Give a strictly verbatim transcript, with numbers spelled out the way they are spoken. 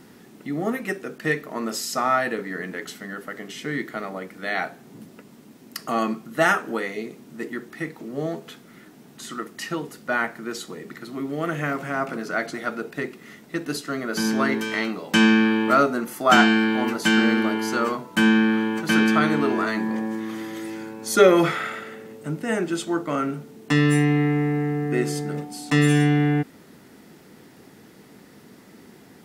You want to get the pick on the side of your index finger, if I can show you kind of like that. Um, that way that your pick won't sort of tilt back this way, because what we want to have happen is actually have the pick hit the string at a slight angle rather than flat on the string like so. Just a tiny little angle. So, and then just work on bass notes.